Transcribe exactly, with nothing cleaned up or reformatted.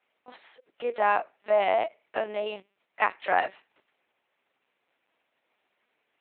gyda fe yn ei gartref.